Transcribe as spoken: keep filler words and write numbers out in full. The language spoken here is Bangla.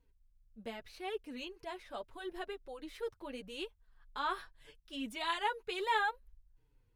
ব্যবসায়িক ঋণটা সফলভাবে পরিশোধ করে দিয়ে, আহ! কী যে আরাম পেলাম!